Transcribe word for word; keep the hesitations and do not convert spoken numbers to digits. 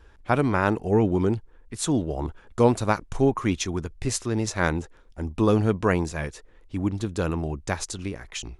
Had a man or a woman, it's all one, gone to that poor creature with a pistol in his hand and blown her brains out, he wouldn't have done a more dastardly action.